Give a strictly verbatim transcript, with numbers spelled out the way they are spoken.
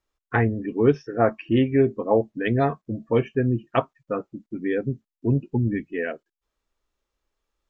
Ein größerer Kegel braucht länger, um vollständig abgetastet zu werden, und umgekehrt.